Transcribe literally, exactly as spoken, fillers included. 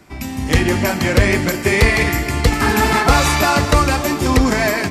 ed io cambierei per te. Basta con le avventure.